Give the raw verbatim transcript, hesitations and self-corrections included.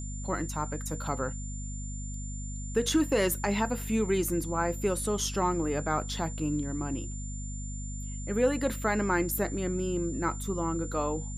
important topic to cover. The truth is, I have a few reasons why I feel so strongly about checking your money. A really good friend of mine sent me a meme not too long ago